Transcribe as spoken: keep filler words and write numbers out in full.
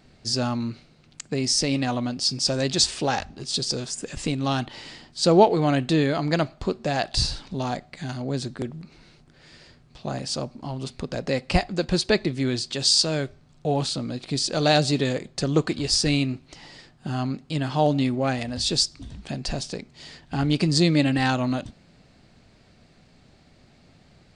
um, these scene elements, and so they're just flat. It's just a, a thin line. So what we want to do, I'm going to put that like, uh, where's a good place? I'll, I'll just put that there. Ca the perspective view is just so awesome. It just allows you to, to look at your scene um, in a whole new way, and it's just fantastic. Um, you can zoom in and out on it